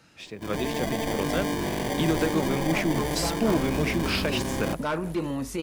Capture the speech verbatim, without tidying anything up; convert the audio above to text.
dwadzieścia pięć procent i do tego wymusił, współwymusił sześć strat.